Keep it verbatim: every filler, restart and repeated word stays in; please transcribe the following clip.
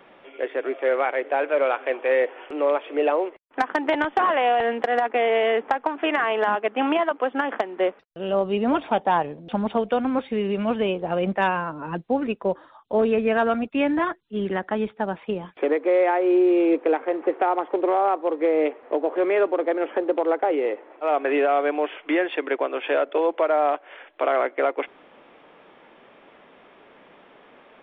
el servicio de barra y tal, pero la gente no lo asimila aún. La gente no sale, entre la que está confinada y la que tiene miedo, pues no hay gente. Lo vivimos fatal. Somos autónomos y vivimos de la venta al público. Hoy he llegado a mi tienda y la calle está vacía. Se ve que hay que la gente está más controlada porque o cogió miedo porque hay menos gente por la calle. La medida la vemos bien siempre y cuando sea todo para, para que la cosa